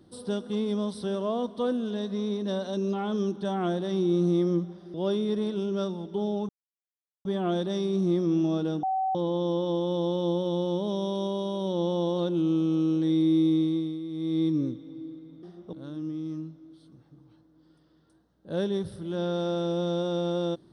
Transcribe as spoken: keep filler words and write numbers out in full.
استقيم صراط الذين أنعمت عليهم غير المغضوب عليهم ولا الضالين آمين. ألف لام